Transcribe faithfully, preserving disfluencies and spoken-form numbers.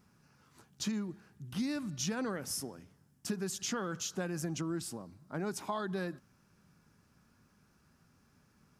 to give generously to this church that is in Jerusalem. I know it's hard to